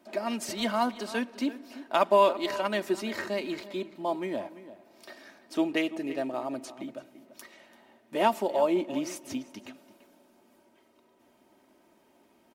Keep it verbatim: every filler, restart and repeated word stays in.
ganz einhalten sollte, aber ich kann euch versichern, ich gebe mir Mühe, um dort in diesem Rahmen zu bleiben. Wer von euch liest Zeitung?